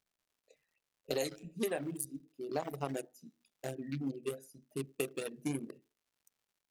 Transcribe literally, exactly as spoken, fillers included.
Elle a étudié la musique et l'art dramatique à l'université Pepperdine.